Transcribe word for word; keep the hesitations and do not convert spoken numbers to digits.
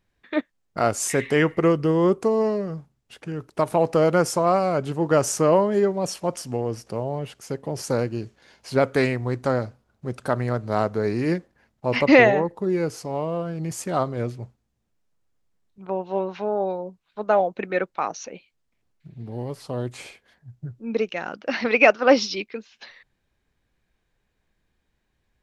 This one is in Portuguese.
Ah, se você tem o produto, acho que o que tá faltando é só a divulgação e umas fotos boas. Então, acho que você consegue. Você já tem muita, muito caminho andado aí, falta É, pouco e é só iniciar mesmo. vou, vou, vou, vou dar um primeiro passo aí. Boa sorte. Obrigada. Obrigada pelas dicas.